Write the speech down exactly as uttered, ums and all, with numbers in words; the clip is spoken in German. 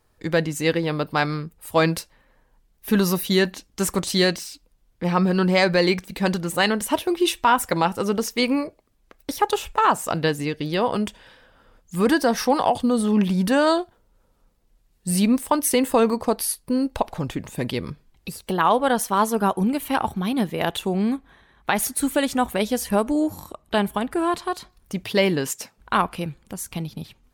über die Serie mit meinem Freund philosophiert, diskutiert. Wir haben hin und her überlegt, wie könnte das sein. Und es hat irgendwie Spaß gemacht. Also deswegen, ich hatte Spaß an der Serie und würde da schon auch eine solide sieben von zehn vollgekotzten Popcorn-Tüten vergeben. Ich glaube, das war sogar ungefähr auch meine Wertung. Weißt du zufällig noch, welches Hörbuch dein Freund gehört hat? Die Playlist. Ah, okay. Das kenne ich nicht.